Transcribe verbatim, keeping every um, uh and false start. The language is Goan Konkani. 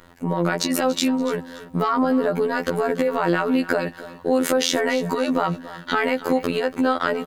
मोगाची जावची म्हूण वामन रघुनाथ वर्दे वालावलीकर उर्फ शणै गोंयबाब हाणें खूब यत्न आनी